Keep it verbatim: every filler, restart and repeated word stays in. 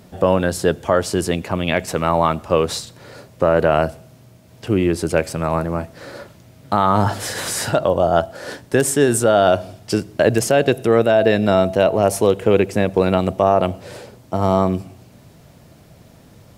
bonus, it parses incoming X M L on post, but uh, who uses X M L anyway? Uh, so uh, this is, uh, just, I decided to throw that in, uh, that last little code example in on the bottom. Um,